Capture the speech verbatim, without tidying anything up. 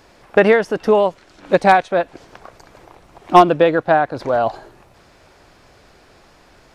But here's the tool attachment on the bigger pack as well.